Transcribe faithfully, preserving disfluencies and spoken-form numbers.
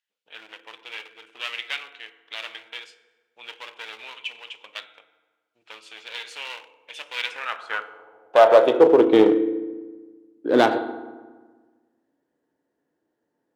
el deporte de, del fútbol americano, que claramente es un deporte de mucho, mucho contacto. Entonces, eso, esa podría ser una opción. Te la platico porque la,